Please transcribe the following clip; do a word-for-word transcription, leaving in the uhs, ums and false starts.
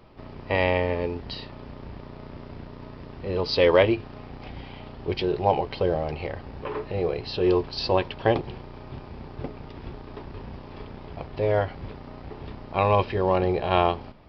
and it'll say ready, which is a lot more clear on here. Anyway, so you'll select print up there. I don't know if you're running uh,